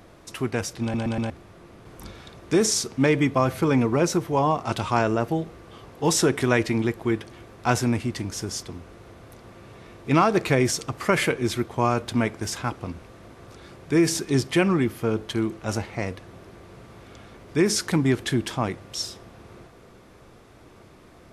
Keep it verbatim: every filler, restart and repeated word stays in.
to a destination. This may be by filling a reservoir at a higher level or circulating liquid as in a heating system. In either case, a pressure is required to make this happen. This is generally referred to as a head. This can be of two types.